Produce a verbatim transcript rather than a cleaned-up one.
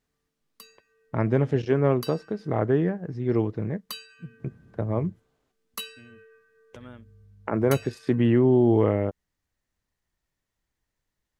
عندنا في الجنرال تاسكس العادية زيرو بوتلنيك. تمام. مم. تمام. عندنا في السي بي يو